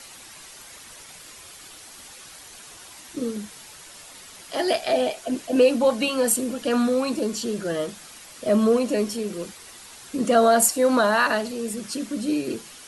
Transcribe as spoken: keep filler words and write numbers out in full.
Hum. Ela é, é, é meio bobinho, assim, porque é muito antigo, né? É muito antigo. Então, as filmagens, o tipo de,